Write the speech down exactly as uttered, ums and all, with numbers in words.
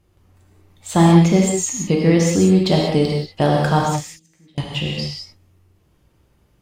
Scientists vigorously rejected Velikovsky's conjectures.